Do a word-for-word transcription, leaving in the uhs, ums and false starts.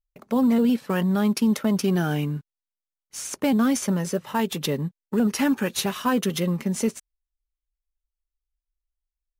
Bonhoeffer in nineteen twenty-nine. Spin isomers of hydrogen. Room temperature hydrogen consists